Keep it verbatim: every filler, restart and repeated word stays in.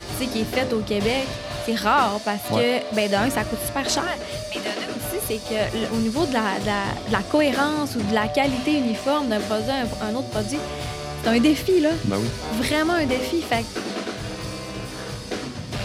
tu sais, qui est faite au Québec, c'est rare parce ouais. que, ben d'un, ça coûte super cher. Mais de deux aussi, c'est qu'au niveau de la, de, la, de la cohérence ou de la qualité uniforme d'un produit à un, un autre produit, c'est un défi, là. Ben oui. Vraiment un défi. Fait